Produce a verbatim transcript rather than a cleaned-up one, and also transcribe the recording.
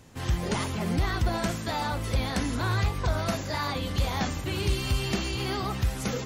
Like I never felt in my whole life, yeah, feel